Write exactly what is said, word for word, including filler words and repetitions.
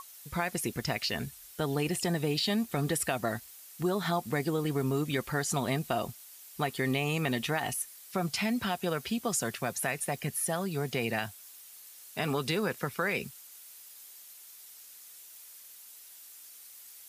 Privacy protection, the latest innovation from Discover, will help regularly remove your personal info, like your name and address, from ten popular people search websites that could sell your data. And we'll do it for free.